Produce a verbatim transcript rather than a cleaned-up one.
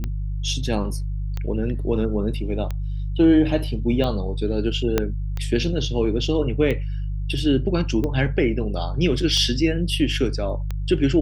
是这样子，我能我能我能体会到，就是还挺不一样的。我觉得就是学生的时候，有的时候你会就是不管主动还是被动的啊，你有这个时间去社交。就比如说